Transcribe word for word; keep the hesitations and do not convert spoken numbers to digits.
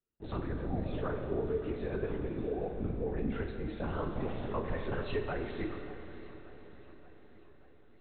Something a bit more straightforward gives it a little bit more, more interesting sound. Okay, so that's your basic